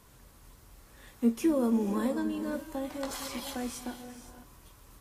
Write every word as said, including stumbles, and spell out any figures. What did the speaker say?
今日はもう前髪が大変失敗した。